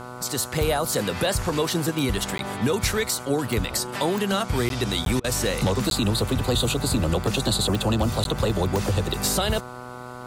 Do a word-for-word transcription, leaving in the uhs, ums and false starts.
fastest payouts and the best promotions in the industry. No tricks or gimmicks. Owned and operated in the U S A. Motor Casino is a free-to-play social casino. No purchase necessary. twenty-one plus to play. Void where prohibited. Sign up